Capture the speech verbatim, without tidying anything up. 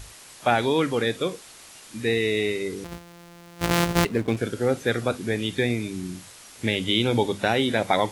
pago el boleto de del concierto que va a hacer Benito en Medellín o Bogotá y la pago